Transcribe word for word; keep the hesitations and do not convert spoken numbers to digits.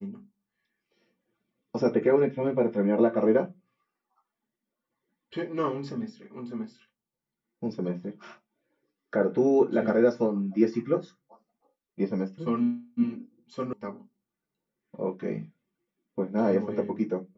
O sea, te queda un examen para terminar la carrera, Sí, no, un semestre, un semestre. un semestre. Claro, tú, la Sí, carrera son diez ciclos, diez semestres. son, son octavo. Ok, pues nada, Y ya falta voy, poquito.